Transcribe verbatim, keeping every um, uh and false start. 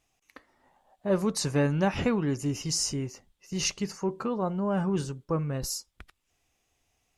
A bu ttberna ḥiwel di tissit, ticki tfukeḍ anu ahuzz n wammas.